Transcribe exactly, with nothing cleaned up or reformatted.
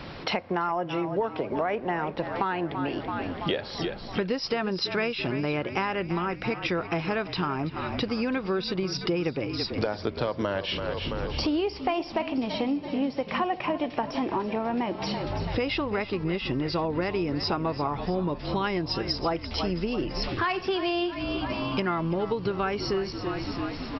technology working right now to find me. Yes, yes. For this demonstration, they had added my picture ahead of time to the university's database. That's the top match. To use face recognition, use the color-coded button on your remote. Facial recognition is already in some of our home appliances, like T Vs. Hi, T V. In our mobile devices,